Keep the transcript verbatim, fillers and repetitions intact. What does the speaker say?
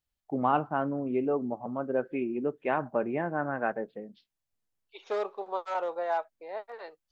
कुमार सानू, ये लोग, मोहम्मद रफी, ये लोग क्या बढ़िया गाना गाते थे। किशोर कुमार हो गए आपके हैं।